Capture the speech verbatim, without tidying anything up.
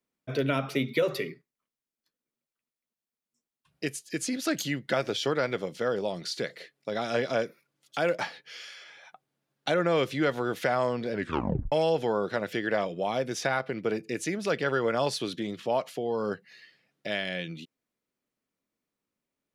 did not plead guilty. It's it seems like you got the short end of a very long stick. Like I I I, I, I don't know if you ever found any solve or kind of figured out why this happened, but it, it seems like everyone else was being fought for, and